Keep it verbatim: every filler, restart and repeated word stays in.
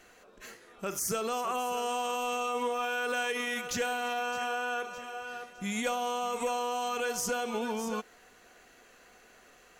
السلام عليك يا وارث موسى